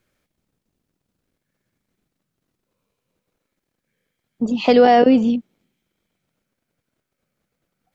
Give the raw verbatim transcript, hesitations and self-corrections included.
دي حلوة أوي دي.